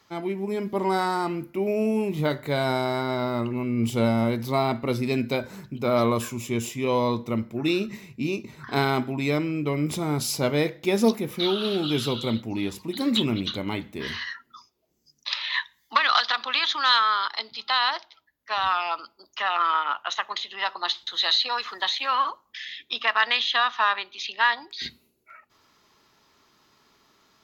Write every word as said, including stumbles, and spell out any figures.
Avui volíem parlar amb tu, ja que doncs, ets la presidenta de l'associació El Trampolí i eh, volíem doncs, saber què és el que feu des del Trampolí. Explica'ns una mica, Maite. Bueno, el Trampolí és una entitat que, que està constituïda com a associació i fundació i que va néixer fa vint-i-cinc anys